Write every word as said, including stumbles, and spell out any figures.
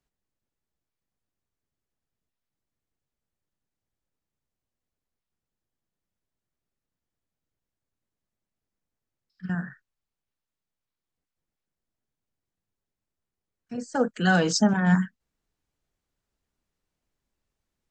ค่ะที่สุดเลยใช่ไหม